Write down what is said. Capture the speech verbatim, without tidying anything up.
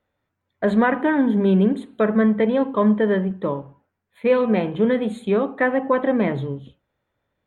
Es marquen uns mínims per mantenir el compte d'editor: fer almenys una edició cada quatre mesos.